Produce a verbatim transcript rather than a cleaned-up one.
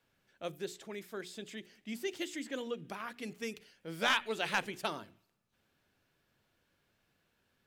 of this twenty-first century, do you think history is going to look back and think that was a happy time?